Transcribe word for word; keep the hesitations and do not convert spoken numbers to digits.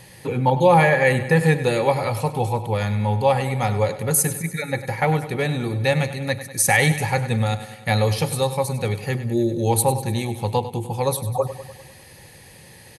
الموضوع هي- هيتاخد واح- خطوة خطوة، يعني الموضوع هيجي مع الوقت، بس الفكرة انك تحاول تبان اللي قدامك انك سعيت لحد ما، يعني لو الشخص ده خلاص انت بتحبه ووصلت ليه وخطبته فخلاص.